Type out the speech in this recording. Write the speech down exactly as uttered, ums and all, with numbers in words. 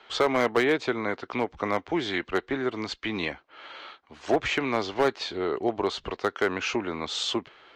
Самое обаятельное — это кнопка на пузе и пропеллер на спине. В общем, назвать образ Спартака Мишулина с супер